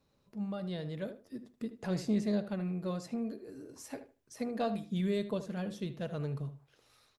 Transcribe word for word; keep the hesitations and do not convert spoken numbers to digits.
뿐만이 아니라 당신이 생각하는 거 생, 사- 생각 이외의 것을 할 수 있다라는 거.